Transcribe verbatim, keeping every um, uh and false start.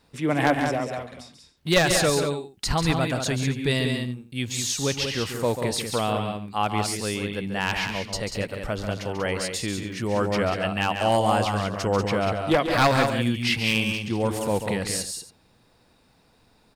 if you want to have these outcomes. Yeah, yeah so, so tell me about that. So you've been, you've switched your focus from obviously the national ticket, the presidential race, to Georgia, and now all eyes are on Georgia. Yep. How have you changed your focus